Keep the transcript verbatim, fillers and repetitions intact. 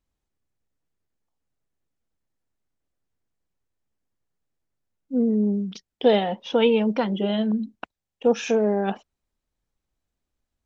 嗯，对，所以我感觉就是